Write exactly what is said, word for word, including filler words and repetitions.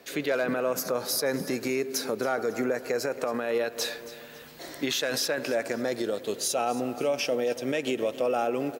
Figyelemmel azt a szent igét, a drága gyülekezet, amelyet Isten szent lelke megiratott számunkra, és amelyet megírva találunk